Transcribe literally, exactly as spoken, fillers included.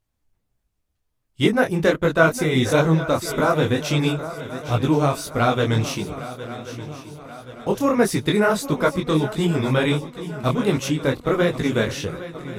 Jedna interpretácia je zahrnutá v správe väčšiny a druhá v správe menšiny. Otvorme si trinástu kapitolu knihy Númery a budem čítať prvé tri verše.